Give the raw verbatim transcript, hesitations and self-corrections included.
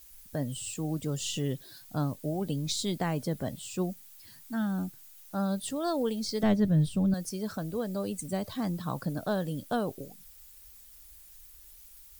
本书就是呃无龄世代这本书。那呃除了无龄世代这本书呢，其实很多人都一直在探讨可能二零二五